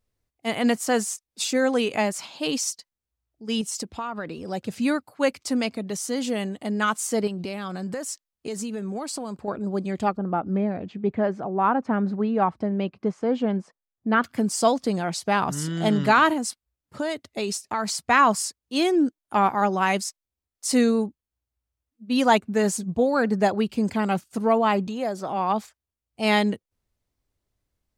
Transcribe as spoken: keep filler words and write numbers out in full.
And, and it says, surely as haste leads to poverty. Like if you're quick to make a decision and not sitting down, and this is even more so important when you're talking about marriage, because a lot of times we often make decisions not consulting our spouse. Mm. And God has put a, our spouse in uh, our lives to be like this board that we can kind of throw ideas off and